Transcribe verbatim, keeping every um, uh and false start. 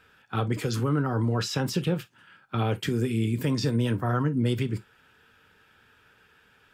uh, because women are more sensitive uh, to the things in the environment, maybe because